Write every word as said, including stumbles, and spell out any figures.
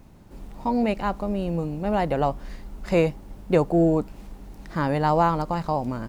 ห้องเมคอัพก็มีมึงไม่เป็นไรเดี๋ยวเราโอเคเดี๋ยวกูหาเวลาว่างแล้วก็ให้เขาออกมา